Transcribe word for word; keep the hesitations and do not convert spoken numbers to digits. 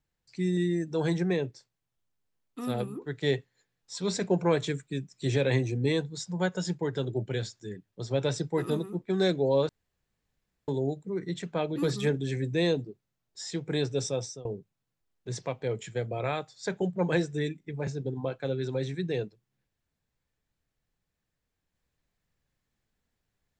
que dão rendimento, sabe? Uhum. Porque se você comprar um ativo que, que gera rendimento, você não vai estar se importando com o preço dele. Você vai estar se importando com Uhum. que o negócio tem lucro e te paga com esse dinheiro Uhum. do dividendo. Se o preço dessa ação, desse papel, estiver barato, você compra mais dele e vai recebendo ma- cada vez mais dividendo.